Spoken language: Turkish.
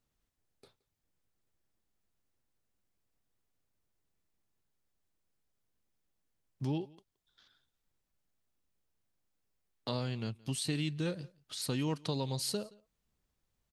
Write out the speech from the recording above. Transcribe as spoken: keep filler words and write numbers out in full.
Bu aynen. Bu seride sayı ortalaması